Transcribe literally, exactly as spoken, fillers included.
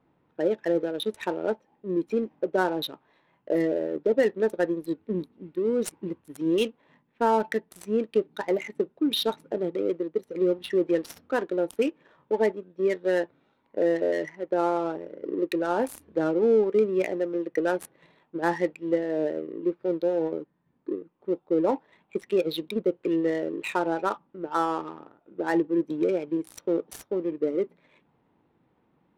طريق على درجة حرارة ميتين درجة. آه دابا البنات غادي ندوز للتزيين. فكالتزيين كيبقى على حسب كل شخص. انا هنايا درت عليهم شويه ديال السكر كلاصي وغادي ندير آه هذا الكلاص. ضروري ليا انا من الكلاص مع هاد لي فوندون كوكولون حيت كيعجبني داك الحراره مع مع البروديه، يعني السخون والبارد.